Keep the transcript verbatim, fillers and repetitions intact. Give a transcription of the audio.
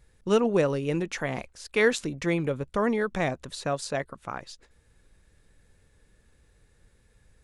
Little Willie, in the track, scarcely dreamed of a thornier path of self-sacrifice.